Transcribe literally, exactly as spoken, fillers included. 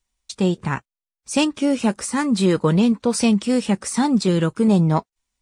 していた。せんきゅうひゃくさんじゅうごねんとせんきゅうひゃくさんじゅうろくねんの